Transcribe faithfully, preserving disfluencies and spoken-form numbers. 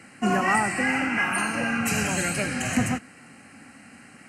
有啊，叮當嗰個。